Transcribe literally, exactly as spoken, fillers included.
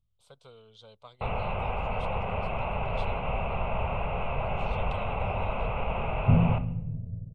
En fait, euh, j'avais pas regardé avant, je me suis dit que c'était pas mon perso. J'ai carrément regardé.